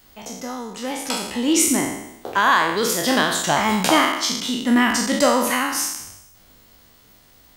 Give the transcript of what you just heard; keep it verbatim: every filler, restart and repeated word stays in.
Get a doll dressed as a policeman. I will set a mousetrap. And that should keep them out of the doll's house.